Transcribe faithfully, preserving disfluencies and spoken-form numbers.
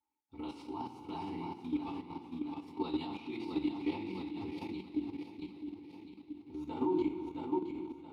Росла старая ива, склонявшаяся к деревянной. С дороги, с дороги,